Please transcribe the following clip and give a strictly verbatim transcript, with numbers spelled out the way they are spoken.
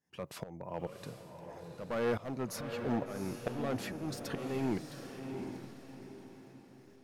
Plattform bearbeite. Dabei handelt es sich um ein Online-Führungstraining mit